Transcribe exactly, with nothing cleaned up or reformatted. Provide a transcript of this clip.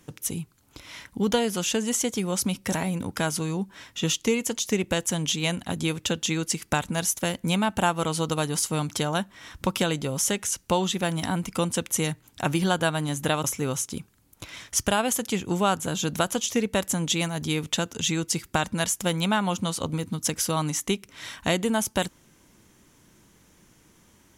Údaje zo šesťdesiatosem krajín ukazujú, že štyridsaťštyri percent žien a dievčat žijúcich v partnerstve nemá právo rozhodovať o svojom tele, pokiaľ ide o sex, používanie antikoncepcie a vyhľadávanie zdravotlivosti. V správe sa tiež uvádza, že dvadsaťštyri percent žien a dievčat žijúcich v partnerstve nemá možnosť odmietnúť sexuálny styk a jedenásť percent